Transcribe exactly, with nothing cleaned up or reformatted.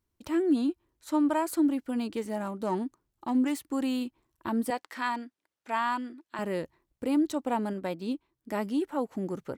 बिथांनि समब्रा समब्रिफोरनि गेजेराव दं अमरीश पुरी, आमजाद खान, प्राण आरो प्रेम च'पड़ामोन बायदि गागि फावखुंगुरफोर।